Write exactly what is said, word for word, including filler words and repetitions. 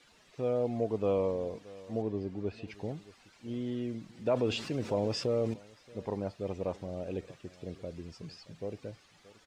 мога да, мога да загубя всичко. И да, бъдещите ми планове са на първо място да разрасна Electric Extreme, това е бизнеса ми с моторите.